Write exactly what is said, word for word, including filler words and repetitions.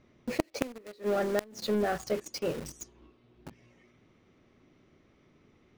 fifteen Division one men's gymnastics teams.